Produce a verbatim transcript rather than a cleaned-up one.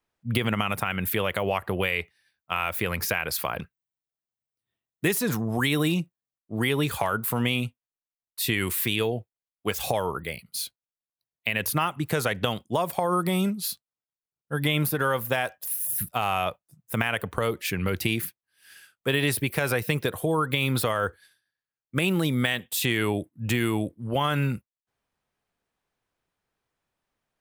given amount of time and feel like I walked away uh, feeling satisfied. This is really, really hard for me to feel with horror games. And it's not because I don't love horror games or games that are of that th- uh, thematic approach and motif, but it is because I think that horror games are mainly meant to do one